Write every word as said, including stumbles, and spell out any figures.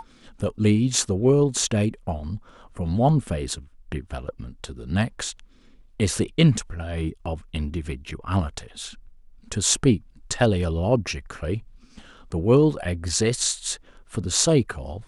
that leads the world state on from one phase of development to the next is the interplay of individualities. To speak teleologically, the world exists for the sake of